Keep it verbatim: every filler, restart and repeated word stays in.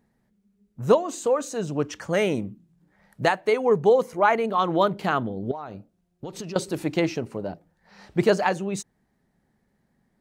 Those sources which claim that they were both riding on one camel, why? What's the justification for that? Because as we